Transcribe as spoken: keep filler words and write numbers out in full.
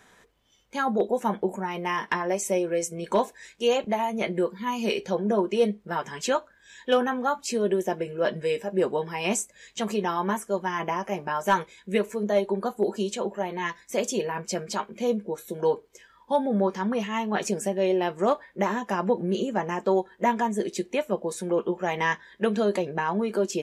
Theo Bộ Quốc phòng Ukraine Alexei Reznikov, Kiev đã nhận được hai hệ thống đầu tiên vào tháng trước. Lầu Năm Góc chưa đưa ra bình luận về phát biểu của ông Hayes, trong khi đó Moscow đã cảnh báo rằng việc phương Tây cung cấp vũ khí cho Ukraine sẽ chỉ làm trầm trọng thêm cuộc xung đột. Hôm mùng một tháng mười hai, Ngoại trưởng Sergei Lavrov đã cáo buộc Mỹ và NATO đang can dự trực tiếp vào cuộc xung đột Ukraine, đồng thời cảnh báo nguy cơ chiến